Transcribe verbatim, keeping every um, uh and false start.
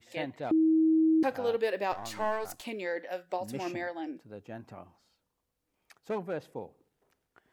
sent out. Talk a little bit about Charles Kinnaird of Baltimore, Maryland. To the Gentiles. So verse four.